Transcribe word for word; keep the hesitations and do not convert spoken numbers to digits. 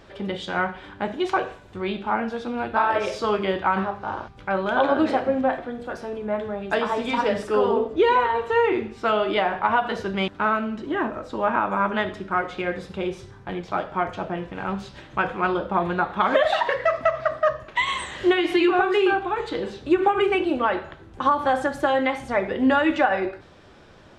conditioner. I think it's like three pounds or something like that. I, it's so good. And I have that. I love it. Oh my gosh, that brings back, brings back so many memories. I used I to use it in school. school. Yeah, yeah, me too. So yeah, I have this with me, and yeah, that's all I have. I have an empty pouch here just in case I need to like pouch up anything else. Might put my lip balm in that pouch. No, so you're probably pouches. You're probably thinking like half that stuff's so unnecessary, but no joke.